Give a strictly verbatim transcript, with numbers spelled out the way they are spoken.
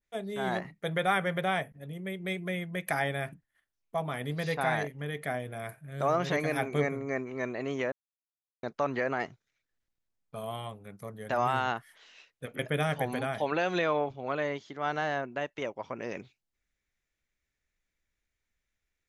อันนี้ใช่เป็นไปได้เป็นไปได้อันนี้ไม่ไม่ไม่ไม่ไกลนะเป้าหมายนี้ไม่ได้ใช่ใกล้ไม่ได้ไกลนะเออแต่ว่าต้องไม่ได้ไกลใช้เงินอาจเพิ่มเงินเงินเงินไอ้นี่เยอะเงินต้นเยอะหน่อยต้องเงินต้นเยอะแต่ว่านิดนึงแต่เป็นไปได้ผมเป็นไปได้ผมเริ่มเร็วผมก็เลยคิดว่าน่าจะได้เปรียบกว่าคนอื่น